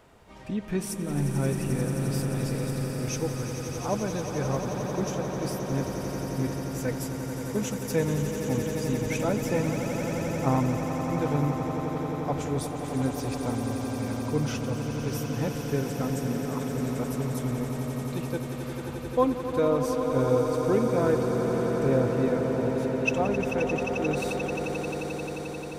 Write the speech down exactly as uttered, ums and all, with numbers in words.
Die Pisteneinheit hier ist beschoben. Arbeitet, wir haben ein Kunststoffpisten mit sechs Kunststoffzähnen und sieben Stahlzähnen. Am hinteren Abschluss befindet sich dann der Kunststoffpistenhead, der das Ganze mit acht Ventilationszonen dichtet. Und das äh, Spring Guide, der hier aus Stahl gefertigt ist.